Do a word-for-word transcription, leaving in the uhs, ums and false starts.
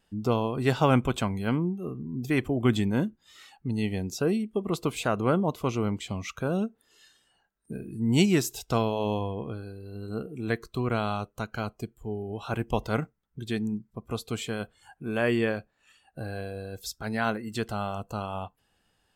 do, jechałem pociągiem dwie i pół godziny mniej więcej i po prostu wsiadłem, otworzyłem książkę. Nie jest to lektura taka typu Harry Potter, gdzie po prostu się leje e, wspaniale, idzie ta, ta